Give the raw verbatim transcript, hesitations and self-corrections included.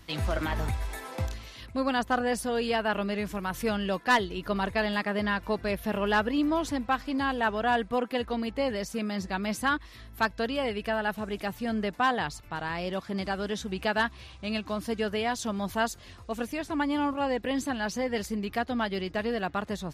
Informado. Muy buenas tardes, soy Ada Romero, información local y comarcal en la cadena COPE Ferrol. Abrimos en página laboral porque el comité de Siemens Gamesa, factoría dedicada a la fabricación de palas para aerogeneradores ubicada en el concello de Somozas, ofreció esta mañana una rueda de prensa en la sede del sindicato mayoritario de la parte social.